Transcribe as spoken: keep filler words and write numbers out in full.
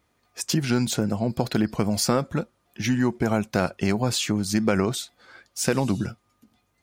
Steve Johnson remporte l'épreuve en simple, Julio Peralta et Horacio Zeballos celle en double.